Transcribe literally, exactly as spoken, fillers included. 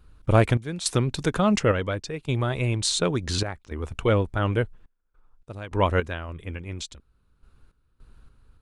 but I convinced them to the contrary by taking my aim so exactly with a twelve-pounder that I brought her down in an instant.